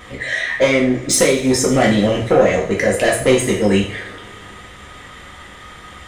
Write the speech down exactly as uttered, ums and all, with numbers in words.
and save you some money on foil because that's basically